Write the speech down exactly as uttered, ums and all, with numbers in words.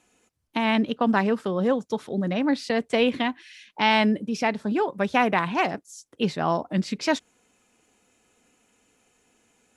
En ik kwam daar heel veel heel toffe ondernemers uh, tegen. En die zeiden van, joh, wat jij daar hebt, is wel een succes.